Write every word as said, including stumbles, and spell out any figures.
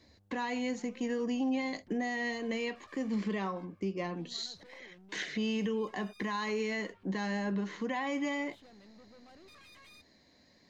praias aqui da linha na, na época de verão, digamos. Prefiro a praia da Baforeira